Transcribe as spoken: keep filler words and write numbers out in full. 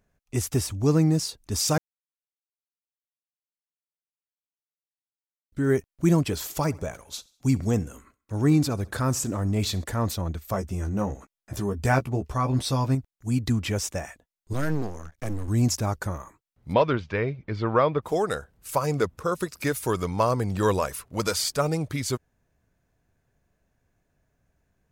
It's this willingness, decisiveness, spirit. We don't just fight battles, we win them. Marines are the constant our nation counts on to fight the unknown. And through adaptable problem solving, we do just that. Learn more at marines dot com. Mother's Day is around the corner. Find the perfect gift for the mom in your life with a stunning piece of